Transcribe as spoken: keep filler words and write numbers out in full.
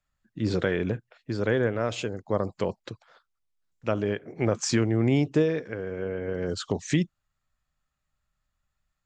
Israele. Israele nasce nel quarantotto dalle Nazioni Unite, eh, sconfitte